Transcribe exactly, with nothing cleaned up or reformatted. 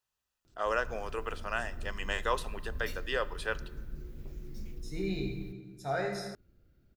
ahora con otro personaje que a mí me causa mucha expectativa, por cierto. Sí, ¿sabes?